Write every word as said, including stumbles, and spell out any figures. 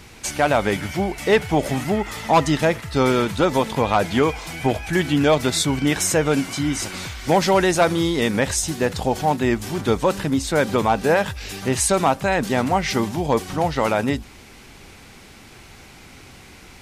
Pascal avec vous et pour vous en direct de votre radio pour plus d'une heure de souvenirs soixante-dix. Bonjour les amis et merci d'être au rendez-vous de votre émission hebdomadaire. Et ce matin, eh bien moi je vous replonge dans l'année